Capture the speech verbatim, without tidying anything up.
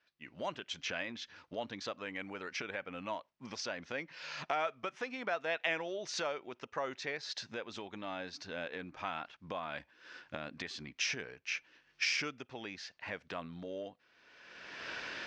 you want it to change, wanting something and whether it should happen or not, the same thing. Uh, but thinking about that, and also with the protest that was organised uh, in part by uh, Destiny Church, should the police have done more?